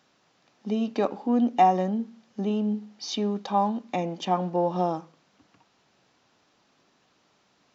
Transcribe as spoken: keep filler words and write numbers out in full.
Lee Geck Hoon Ellen Lim Siah Tong and Zhang Bohe